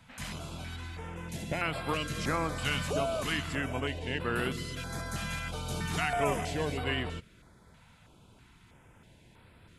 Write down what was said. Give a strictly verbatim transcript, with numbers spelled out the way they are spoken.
Pass from Jones is complete to Malik Neighbors. Tackled short of the